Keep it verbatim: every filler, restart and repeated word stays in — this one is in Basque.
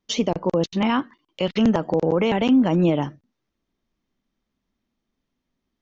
Erositako esnea egindako orearen gainera.